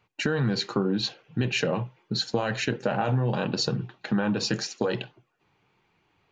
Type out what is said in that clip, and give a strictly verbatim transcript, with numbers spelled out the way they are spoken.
During this cruise, "Mitscher" was flagship for Admiral Anderson, Commander Sixth Fleet.